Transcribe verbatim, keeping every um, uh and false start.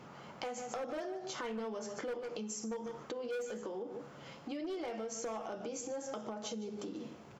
As urban China was cloaked in smoke two years ago, Unilever saw a business opportunity.